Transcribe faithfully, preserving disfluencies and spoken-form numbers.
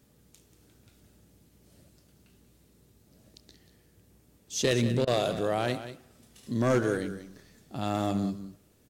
Shedding blood, right? Murdering. Um,